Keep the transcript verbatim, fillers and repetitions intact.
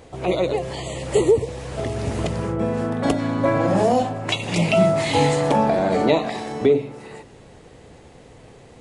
Ayo, ayo. Nya, B.